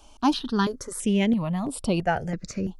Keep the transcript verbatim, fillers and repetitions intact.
I should like to see anyone else take that liberty.